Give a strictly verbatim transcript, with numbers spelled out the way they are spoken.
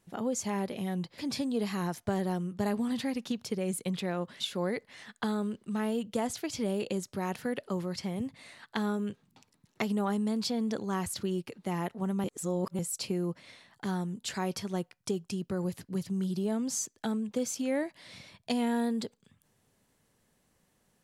I've always had and continue to have, but um, but I want to try to keep today's intro short. Um, my guest for today is Bradford Overton. Um, I know I mentioned last week that one of my goals is to um, try to like dig deeper with with mediums um, this year, and